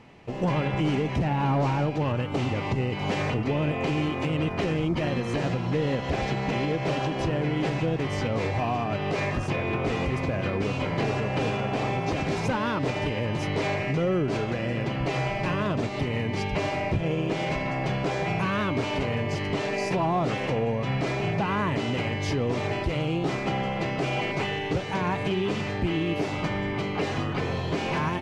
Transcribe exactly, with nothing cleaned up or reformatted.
I wanna eat a cow, I don't wanna eat a pig. I wanna eat anything that has ever lived. I should be a vegetarian, but it's so hard, 'cause everything is better with a little bit of on. I'm against murdering, I'm against pain, I'm against slaughter for financial gain. But I eat beef,